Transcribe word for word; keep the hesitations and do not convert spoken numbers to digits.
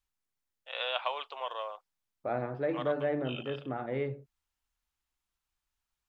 آه، حاولت مرة. فهتلاقيك مرة بقى كنت دايما بتسمع ايه؟